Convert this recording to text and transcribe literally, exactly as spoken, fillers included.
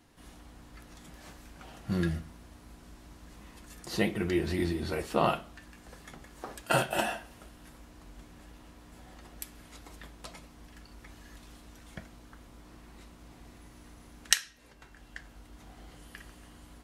Hmm. This ain't going to be as easy as I thought. Uh-uh.